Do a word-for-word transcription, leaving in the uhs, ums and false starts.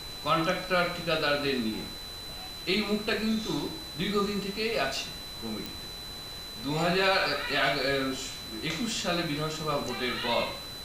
Contractor ঠিকাদারদের নিয়ে এই মুখটা কিন্তু দীর্ঘদিন থেকেই আছে কমিটিতে। দু হাজার একুশ সালে বিধানসভা ভোটের পর